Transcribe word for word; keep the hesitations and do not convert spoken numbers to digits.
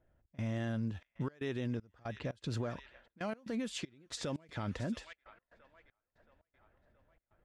and read it into the podcast as well. Now, I don't think it's cheating. It's still my content.